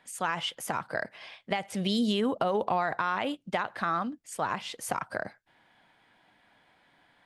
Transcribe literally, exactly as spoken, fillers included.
slash soccer. That's V-U-O-R-I dot com slash soccer.